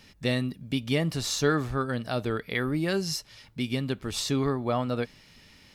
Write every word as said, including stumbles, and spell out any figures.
then begin to serve her in other areas, begin to pursue her well in other